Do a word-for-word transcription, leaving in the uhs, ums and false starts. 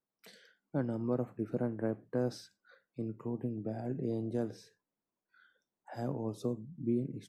A number of different raptors, including bald eagles, have also been